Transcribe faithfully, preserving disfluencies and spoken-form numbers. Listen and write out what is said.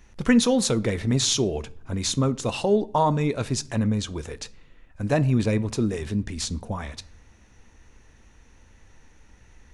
The prince also gave him his sword, and he smote the whole army of his enemies with it, and then he was able to live in peace and quiet.